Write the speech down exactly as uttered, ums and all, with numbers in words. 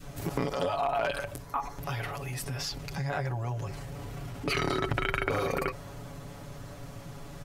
Uh, I gotta release this. I got, I got a real one.